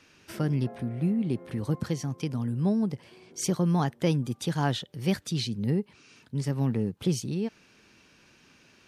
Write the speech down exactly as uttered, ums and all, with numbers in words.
Les plus lus, les plus représentés dans le monde, ces romans atteignent des tirages vertigineux. Nous avons le plaisir